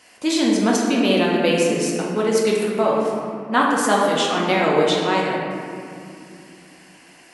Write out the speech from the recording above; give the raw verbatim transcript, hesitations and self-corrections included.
Decisions must be made on the basis of what is good for both, not the selfish or narrow wish of either.